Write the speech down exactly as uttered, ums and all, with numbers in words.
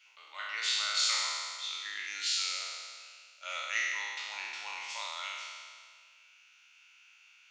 I guess last summer. So here it is, uh, uh, April twenty twenty-five.